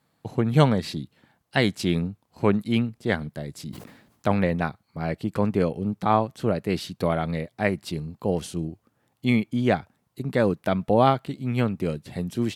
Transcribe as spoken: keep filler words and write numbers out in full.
分享的是爱情、婚姻这项代志。当然啦，嘛会去讲到阮兜厝内底是大人的爱情故事，因为伊啊应该有淡薄仔去影响到现主